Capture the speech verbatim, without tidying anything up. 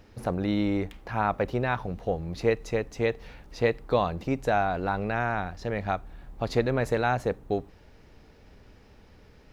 สำลีทาไปที่หน้าของผมเช็ดเช็ดเช็ดเช็ดก่อนที่จะล้างหน้าใช่ไหมครับพอเช็ดด้วยไมเซล่าเสร็จปุ๊บ